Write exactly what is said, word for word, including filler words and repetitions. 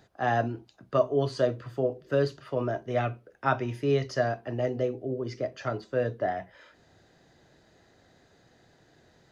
um, but also perform first perform at the Ab Abbey Theatre, and then they always get transferred there.